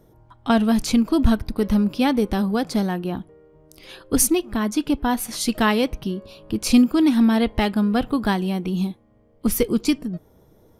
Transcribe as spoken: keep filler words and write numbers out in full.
और वह छिनकू भक्त को धमकियां देता हुआ चला गया। उसने काजी के पास शिकायत की कि छिनकू ने हमारे पैगंबर को गालियां दी हैं, उसे उचित